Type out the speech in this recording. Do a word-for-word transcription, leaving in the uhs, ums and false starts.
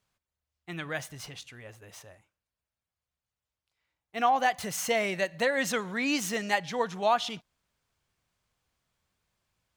And the rest is history, as they say. And all that to say that there is a reason that George Washington